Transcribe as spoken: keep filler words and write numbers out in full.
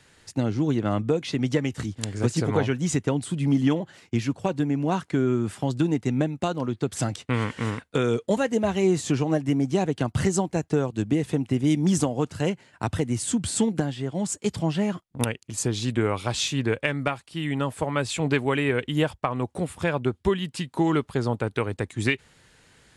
C'était un jour où il y avait un bug chez Médiamétrie. Exactement. Voici pourquoi je le dis, c'était en dessous du million. Et je crois de mémoire que France deux n'était même pas dans le top cinq. Mmh, mmh. Euh, on va démarrer ce journal des médias avec un présentateur de B F M T V mis en retrait après des soupçons d'ingérence étrangère. Oui, il s'agit de Rachid Mbarki, une information dévoilée hier par nos confrères de Politico. Le présentateur est accusé